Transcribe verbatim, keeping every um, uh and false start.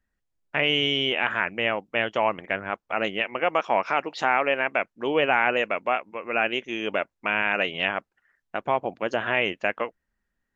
ให้อาหารแมวแมวจรเหมือนกันครับอะไรเงี้ยมันก็มาขอข้าวทุกเช้าเลยนะแบบรู้เวลาเลยแบบว่าเวลานี้คือแบบมาอะไรอย่างเงี้ยครับแล้วพ่อผมก็จะให้แต่ก็